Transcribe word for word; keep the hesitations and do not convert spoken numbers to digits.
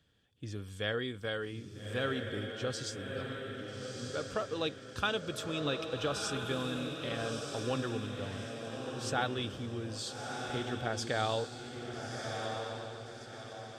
He's a very, very, very big Justice League villain. Like, kind of between, like, a Justice League villain and a Wonder Woman villain. Sadly, he was Pedro Pascal.